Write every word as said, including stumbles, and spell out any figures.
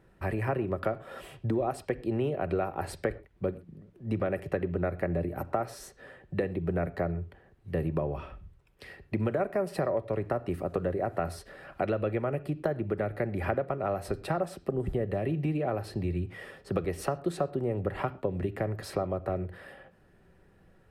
hari-hari. Maka dua aspek ini adalah aspek bag- di mana kita dibenarkan dari atas dan dibenarkan dari bawah. Dibenarkan secara otoritatif atau dari atas adalah bagaimana kita dibenarkan di hadapan Allah secara sepenuhnya dari diri Allah sendiri sebagai satu-satunya yang berhak memberikan keselamatan